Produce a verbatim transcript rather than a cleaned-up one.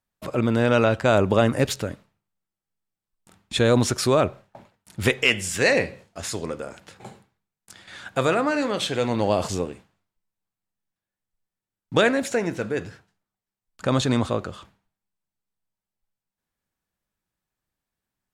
על מנהל הלהקה, על בריין אפסטיין, שהיה הומוסקסואל. ואת זה אסור לדעת. אבל למה אני אומר שלנו נורא אכזרי? בריין אפסטיין התאבד כמה שנים אחר כך.